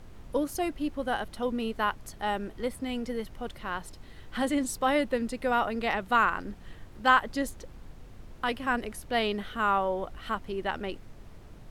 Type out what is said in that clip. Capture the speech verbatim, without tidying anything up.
Also, people that have told me that um, listening to this podcast has inspired them to go out and get a van. That just, I can't explain how happy that makes